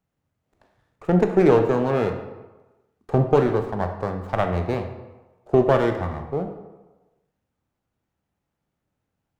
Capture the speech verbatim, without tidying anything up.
그런데 그 여정을 돈벌이로 삼았던 사람에게 고발을 당하고